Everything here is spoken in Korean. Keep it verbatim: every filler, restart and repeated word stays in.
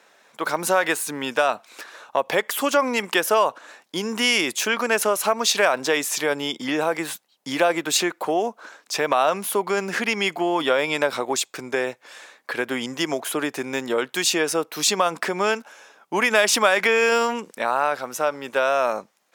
또 감사하겠습니다. 어, 백소정님께서 인디 출근해서 사무실에 앉아있으려니 일하기, 일하기도 싫고 제 마음속은 흐림이고 여행이나 가고 싶은데 그래도 인디 목소리 듣는 열두 시에서 두 시만큼은 우리 날씨 맑음. 야, 감사합니다.